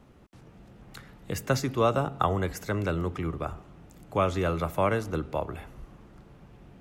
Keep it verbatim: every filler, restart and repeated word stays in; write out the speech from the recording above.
Està situada a un extrem del nucli urbà, quasi als afores del poble.